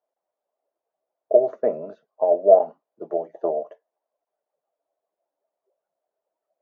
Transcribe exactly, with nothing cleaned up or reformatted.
All things are one, the boy thought.